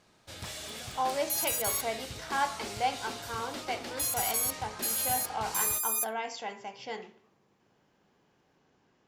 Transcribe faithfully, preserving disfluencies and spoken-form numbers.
Always check your credit card and bank account statements for any suspicious or unauthorized transactions.